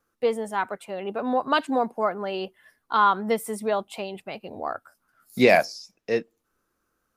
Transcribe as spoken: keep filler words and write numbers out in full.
business opportunity, but more, much more importantly, um, this is real change making work. Yes, it